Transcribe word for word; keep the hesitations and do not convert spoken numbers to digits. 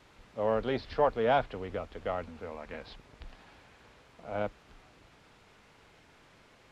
or at least shortly after we got to Gardenville, I guess. Uh,